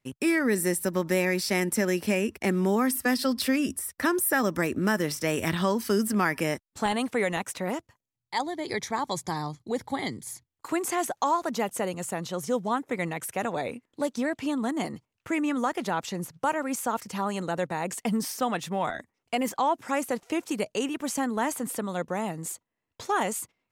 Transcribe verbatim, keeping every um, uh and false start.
irresistible berry chantilly cake, and more special treats. Come celebrate Mother's Day at Whole Foods Market. Planning for your next trip? Elevate your travel style with Quince. Quince has all the jet-setting essentials you'll want for your next getaway, like European linen, premium luggage options, buttery soft Italian leather bags, and so much more. And is all priced at fifty to eighty percent less than similar brands. Plus,